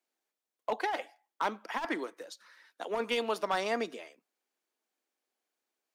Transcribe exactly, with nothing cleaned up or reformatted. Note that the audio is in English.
Okay, I'm happy with this. That one game was the Miami game.